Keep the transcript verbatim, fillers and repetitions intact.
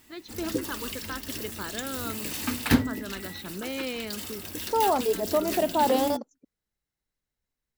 Eu ia te perguntar, você tá se preparando? Tá fazendo agachamento? Tô, amiga, tô me preparando.